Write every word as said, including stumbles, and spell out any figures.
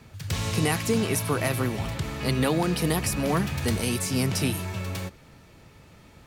Connecting is for everyone, and no one connects more than A T and T.